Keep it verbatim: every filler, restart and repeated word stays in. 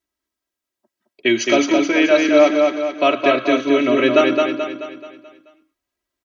Euskal Konfederazioak parte hartu zuen horretan?